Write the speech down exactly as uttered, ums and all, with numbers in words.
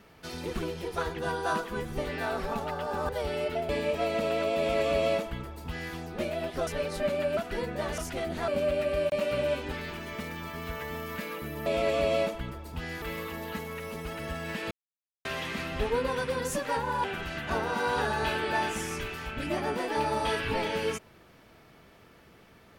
If we can find the love within our heart, baby, miracles may tree up in us can help. But we're never gonna survive unless we get a little crazy.